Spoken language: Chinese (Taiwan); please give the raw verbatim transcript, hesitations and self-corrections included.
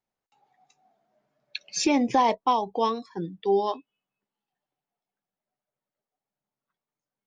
现在曝光很多